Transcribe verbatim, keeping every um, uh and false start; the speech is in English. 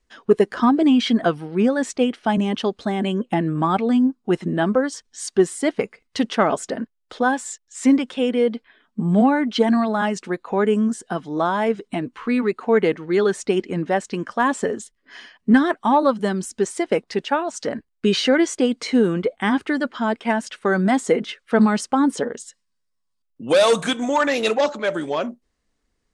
With a combination of real estate financial planning and modeling with numbers specific to Charleston, plus syndicated, more generalized recordings of live and pre-recorded real estate investing classes, not all of them specific to Charleston. Be sure to stay tuned after the podcast for a message from our sponsors. Well, good morning and welcome, everyone.